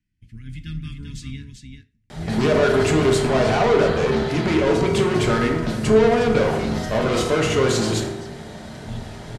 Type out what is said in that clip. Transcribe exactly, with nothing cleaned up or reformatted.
Have you done Barbarossa yet? yet? We have our gratuitous Dwight Howard update. He'd be open to returning to Orlando. Almost first choices